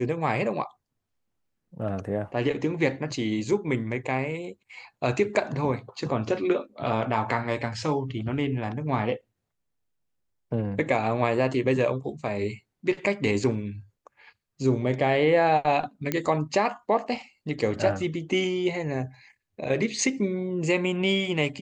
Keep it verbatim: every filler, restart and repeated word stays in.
từ nước ngoài hết không ạ? À, thế à? Tài liệu tiếng Việt nó chỉ giúp mình mấy cái ờ, tiếp cận thôi, chứ còn chất lượng ờ, đào càng ngày càng sâu thì nó nên là nước ngoài đấy. Ừ. Với cả ngoài ra thì bây giờ ông cũng phải biết cách để dùng dùng mấy cái ờ, mấy cái con chatbot đấy, như kiểu À, ChatGPT hay là uh, DeepSeek, Gemini này